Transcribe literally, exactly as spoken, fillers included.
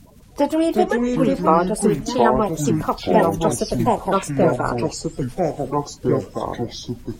Dydw i ddim yn gwybod os wyt ti am wedi popeth dros y bythefnos gyfan.